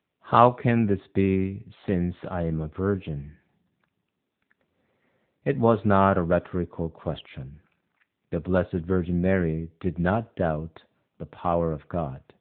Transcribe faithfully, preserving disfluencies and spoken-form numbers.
How can this be, since I am a virgin? It was not a rhetorical question. The Blessed Virgin Mary did not doubt the power of God.